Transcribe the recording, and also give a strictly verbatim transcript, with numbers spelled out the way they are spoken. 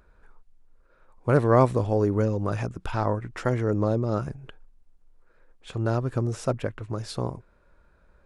Whatever of the holy realm I had the power to treasure in my mind shall now become the subject of my song.